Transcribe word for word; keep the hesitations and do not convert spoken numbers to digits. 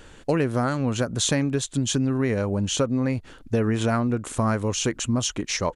Olivain was at the same distance in the rear when suddenly there resounded five or six musket shots.